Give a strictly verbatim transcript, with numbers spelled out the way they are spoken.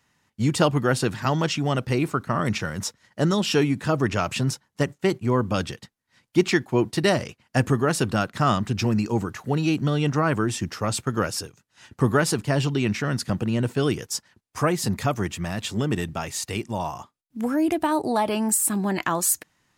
You tell Progressive how much you want to pay for car insurance, and they'll show you coverage options that fit your budget. Get your quote today at Progressive dot com to join the over twenty-eight million drivers who trust Progressive. Progressive Casualty Insurance Company and Affiliates. Price and coverage match limited by state law. Worried about letting someone else...